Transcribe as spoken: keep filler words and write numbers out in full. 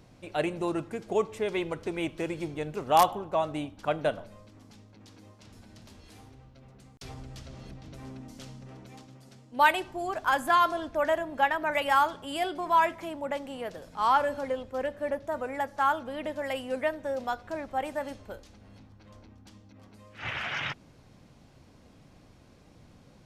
அறிந்தோருக்கு கோட்சேவை மட்டுமே தெரியும் என்று ராகுல் காந்தி கண்டனம். மணிப்பூர், அசாமில் தொடரும் கனமழையால் இயல்பு வாழ்க்கை முடங்கியது. ஆறுகளில் பெருக்கெடுத்த வெள்ளத்தால் வீடுகளை இழந்து மக்கள் பரிதவிப்பு.